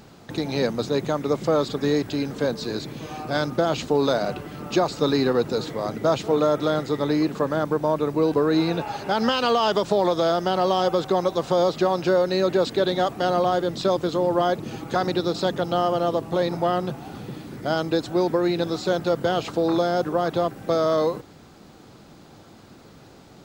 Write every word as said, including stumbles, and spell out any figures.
him as they come to the first of the eighteen fences, and Bashful Lad just the leader at this one. Bashful Lad lands in the lead from Ambremont and Wilburine, and Man Alive are followed there. Man Alive has gone at the first. John Joe O'Neill just getting up. Man Alive himself is all right. Coming to the second now, another plain one, and it's Wilburine in the center. Bashful Lad right up uh,